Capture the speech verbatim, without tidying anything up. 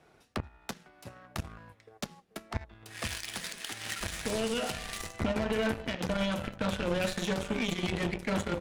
Bu arada normalde ben yani banyo yaptıktan sonra veya sıcak su iyice yedirdikten sonra